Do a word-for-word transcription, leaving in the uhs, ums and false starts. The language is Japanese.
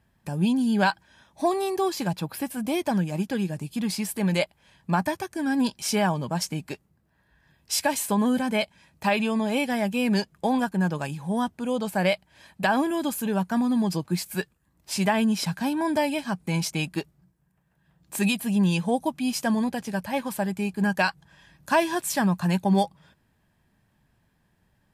ウィニーは本人同士が直接データのやり取りができるシステムで瞬く間にシェアを伸ばしていく。しかしその裏で大量の映画やゲーム、音楽などが違法アップロードされ、ダウンロードする若者も続出、次第に社会問題へ発展していく。次々に違法コピーした者たちが逮捕されていく中、開発者の金子も